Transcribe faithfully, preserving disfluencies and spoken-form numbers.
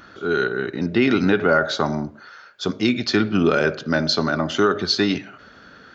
øh, en del netværk, som, som ikke tilbyder, at man som annoncør kan se